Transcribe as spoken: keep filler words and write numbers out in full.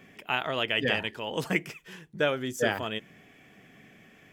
are like identical. Yeah. Like that would be so yeah. funny.